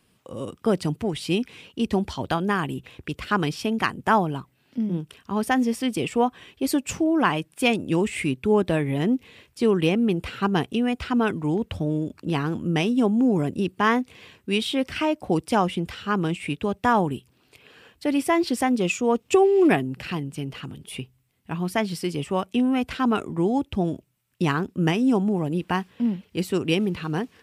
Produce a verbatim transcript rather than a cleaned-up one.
呃各种步行，一同跑到那里，比他们先赶到了。嗯，然后三十四节说，耶稣出来见有许多的人，就怜悯他们，因为他们如同羊没有牧人一般，于是开口教训他们许多道理。这里三十三节说，众人看见他们去。然后三十四节说，因为他们如同羊没有牧人一般，嗯，耶稣怜悯他们，